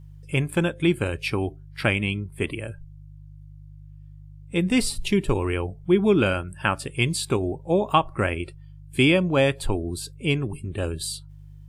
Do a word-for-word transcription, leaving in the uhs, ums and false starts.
Infinitely Virtual Training Video. In this tutorial we will learn how to install or upgrade VMware tools in Windows.